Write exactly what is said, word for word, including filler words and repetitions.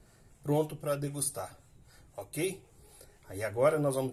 pronto para degustar, ok? Aí agora nós vamos